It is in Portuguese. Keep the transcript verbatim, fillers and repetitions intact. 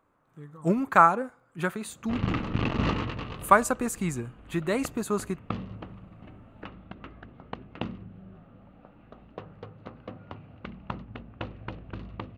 Legal. Um cara já fez tudo. Faz essa pesquisa. De dez pessoas que...